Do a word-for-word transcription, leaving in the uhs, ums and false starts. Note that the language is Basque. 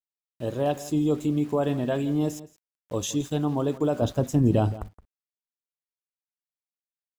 Erreakzio kimikoaren eraginez, oxigeno molekulak askatzen dira.